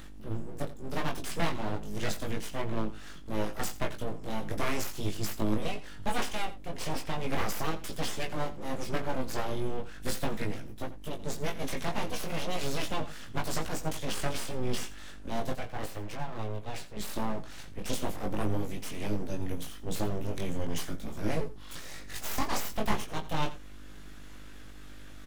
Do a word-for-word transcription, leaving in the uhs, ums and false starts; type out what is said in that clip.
dramatycznego, dwudziestowiecznego aspektu gdańskiej historii, no właśnie to książka Nigrasa, czy też jego różnego rodzaju wystąpieniami. To, to, to jest nieciekawe i też wrażenie, że zresztą ma to zakres znacznie szerszy niż do tej pory sędziowie, ale też są Czesław Abramowicz i Jan Daniel z Muzeum drugiej wojny światowej. Chcę was spytać o to,